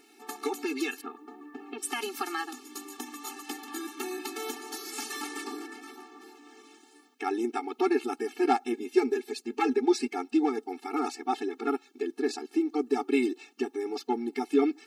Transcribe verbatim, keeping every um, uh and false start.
Cope Bierzo. Estar informado. Calientamotores, la tercera edición del Festival de Música Antigua de Ponferrada, se va a celebrar del tres al cinco de abril. Ya tenemos comunicación